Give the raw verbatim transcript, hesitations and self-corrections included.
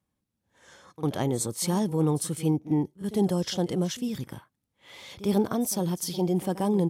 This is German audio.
Und eine Sozialwohnung zu finden, wird in Deutschland immer schwieriger. Deren Anzahl hat sich in den vergangenen